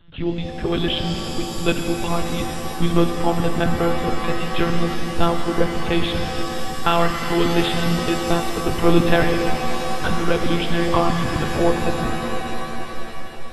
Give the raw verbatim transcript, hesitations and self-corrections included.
Julie's coalitions with political parties, whose most prominent members are petty journalists without a reputation. Our coalition is that of the proletariat and the revolutionary army in the fourth